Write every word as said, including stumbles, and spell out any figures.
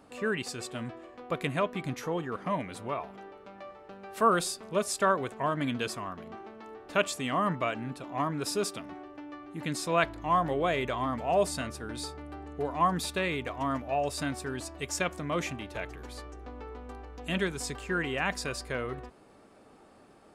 security system, but can help you control your home as well. First, let's start with arming and disarming. Touch the arm button to arm the system. You can select arm away to arm all sensors, or arm stay to arm all sensors except the motion detectors. Enter the security access code